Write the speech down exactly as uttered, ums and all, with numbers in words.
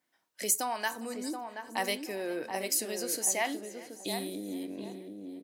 restant en harmonie, restant en harmonie avec, euh, avec, avec ce réseau social, réseau social et, et,